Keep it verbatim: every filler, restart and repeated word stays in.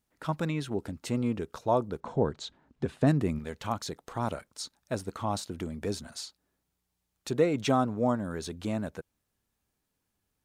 Companies will continue to clog the courts defending their toxic products as the cost of doing business. Today, John Warner is again at the